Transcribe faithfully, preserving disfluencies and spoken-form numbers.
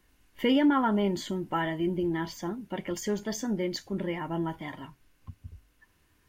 Feia malament son pare d'indignar-se perquè els seus descendents conreaven la terra.